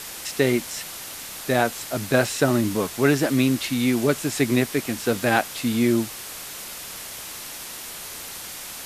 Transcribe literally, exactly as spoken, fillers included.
states that's a best-selling book? What does that mean to you? What's the significance of that to you?